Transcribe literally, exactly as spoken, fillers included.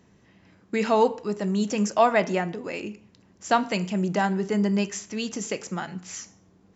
We hope with the meetings already underway, something can be done within the next three to six months.